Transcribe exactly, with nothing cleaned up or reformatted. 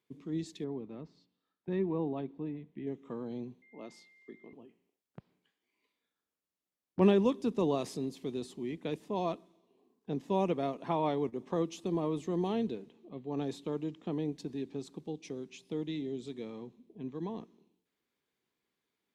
priest here with us, they will likely be occurring less frequently. When I looked at the lessons for this week, I thought and thought about how I would approach them. I was reminded of when I started coming to the Episcopal Church thirty years ago in Vermont.